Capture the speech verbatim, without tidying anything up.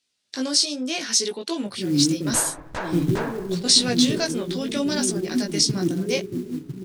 楽しんで走ることを目標にしています。今年はじゅうがつの東京マラソンに当たってしまったので、